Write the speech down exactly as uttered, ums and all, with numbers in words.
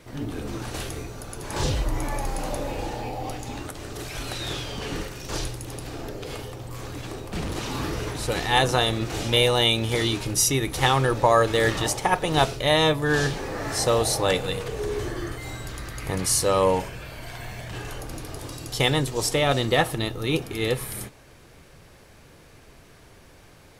So as I'm meleeing here, you can see the counter bar there just tapping up ever so slightly. And so cannons will stay out indefinitely if